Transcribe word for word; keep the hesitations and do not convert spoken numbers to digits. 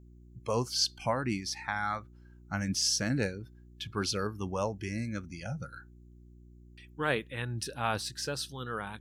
both parties have an incentive to preserve the well-being of the other. Right, and uh, successful interaction